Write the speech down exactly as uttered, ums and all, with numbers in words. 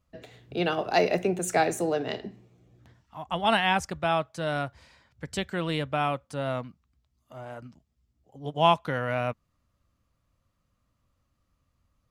you know, I, I think the sky's the limit. I, I want to ask about, uh, particularly about um, uh, Walker. Uh,